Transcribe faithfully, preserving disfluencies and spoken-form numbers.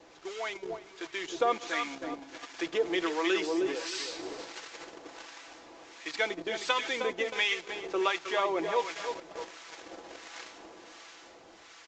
going to do something to get me to release this. He's going to do something to get me to let go, and he'll